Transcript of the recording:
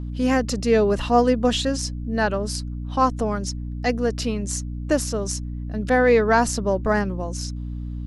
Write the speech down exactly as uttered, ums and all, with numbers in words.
He had to deal with holly bushes, nettles, hawthorns, eglantines, thistles, and very irascible brambles.